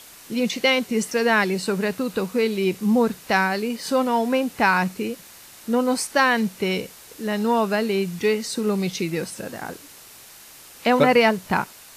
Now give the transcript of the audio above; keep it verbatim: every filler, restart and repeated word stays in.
Gli incidenti stradali, soprattutto quelli mortali, sono aumentati nonostante la nuova legge sull'omicidio stradale. È una realtà.